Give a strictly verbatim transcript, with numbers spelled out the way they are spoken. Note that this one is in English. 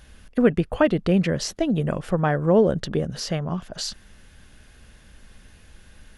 It would be quite a dangerous thing, you know, for my Roland to be in the same office.